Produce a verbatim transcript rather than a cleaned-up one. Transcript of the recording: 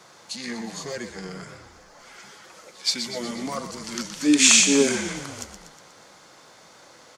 Киеву, Харькове. седьмое марта две тысячи